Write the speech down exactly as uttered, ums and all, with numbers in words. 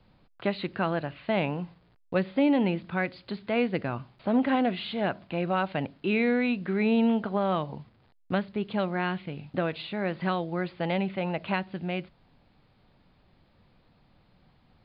guess you'd call it a thing, was seen in these parts just days ago. Some kind of ship gave off an eerie green glow. Must be Kilrathi, though it's sure as hell worse than anything the cats have made